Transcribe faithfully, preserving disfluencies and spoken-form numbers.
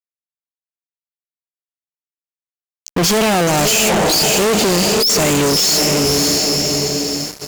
Ералаш, Союз.